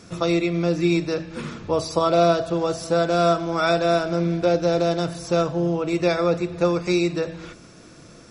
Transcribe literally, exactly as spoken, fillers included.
خير مزيد، والصلاة والسلام على من بذل نفسه لدعوة التوحيد